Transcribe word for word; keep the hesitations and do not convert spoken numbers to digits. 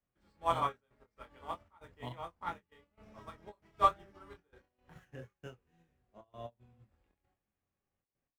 my eyes then for a second. I was panicking. Oh. I was panicking. I was like, what have you done? You've ruined it. um,